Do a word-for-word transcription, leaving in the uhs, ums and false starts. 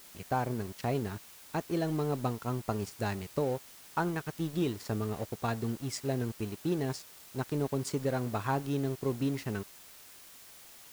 militar ng China at ilang mga bangkang pangisda nito ang nakatigil sa mga okupadong isla ng Pilipinas na kinukonsiderang bahagi ng probinsya ng